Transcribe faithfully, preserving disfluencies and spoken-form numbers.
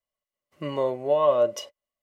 مواد